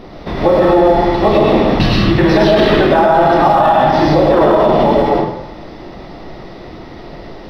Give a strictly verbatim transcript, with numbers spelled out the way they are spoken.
what they were looking for. You can essentially put them back on top and see what they were looking for.